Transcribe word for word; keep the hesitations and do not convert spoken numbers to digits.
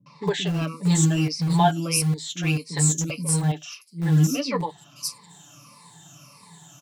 pushing them in these mud-laden streets and making life really miserable.